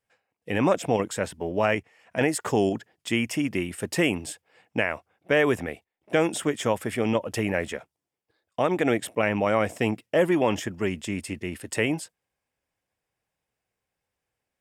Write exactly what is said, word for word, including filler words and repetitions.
in a much more accessible way, and it's called G T D for Teens. Now, bear with me. Don't switch off if you're not a teenager. I'm going to explain why I think everyone should read G T D for Teens,